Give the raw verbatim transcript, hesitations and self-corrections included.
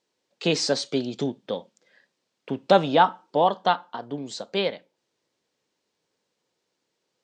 ch'essa spieghi tutto, tuttavia porta ad un sapere.